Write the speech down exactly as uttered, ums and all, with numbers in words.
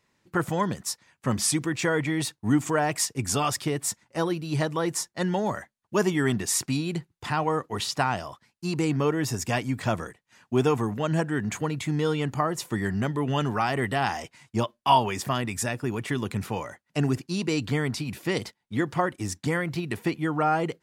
Performance, from superchargers, roof racks, exhaust kits, L E D headlights, and more. Whether you're into speed, power, or style, eBay Motors has got you covered. With over one hundred twenty-two million parts for your number one ride or die, you'll always find exactly what you're looking for. And with eBay Guaranteed Fit, your part is guaranteed to fit your ride